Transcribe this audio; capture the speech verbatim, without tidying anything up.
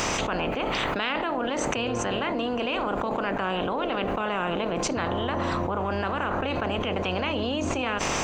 பண்ணிவிட்டு மேலே உள்ள ஸ்கேல்ஸ் எல்லாம் நீங்களே ஒரு கோகோனட் ஆயிலோ இல்லை வெட்பாலை ஆயிலோ வச்சு நல்லா ஒரு ஒன் ஹவர் அப்ளை பண்ணிவிட்டு எடுத்திங்கன்னா ஈஸியாக